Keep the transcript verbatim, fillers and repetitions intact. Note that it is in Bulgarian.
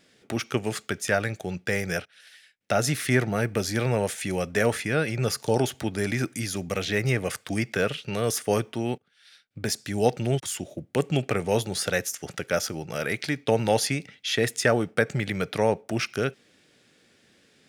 пушка в специален контейнер. Тази фирма е базирана в Филаделфия и наскоро сподели изображение в Twitter на своето безпилотно сухопътно превозно средство, така са го нарекли. То носи шест цяло и пет милиметрова пушка.